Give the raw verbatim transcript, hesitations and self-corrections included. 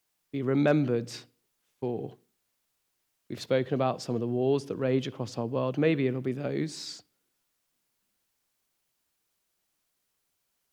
be remembered for. We've spoken about some of the wars that rage across our world. Maybe it'll be those.